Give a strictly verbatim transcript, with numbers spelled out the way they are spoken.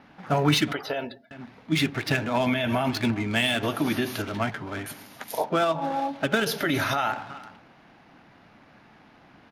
Oh, we should pretend. We should pretend. Oh man, Mom's gonna be mad. Look what we did to the microwave. Well, I bet it's pretty hot.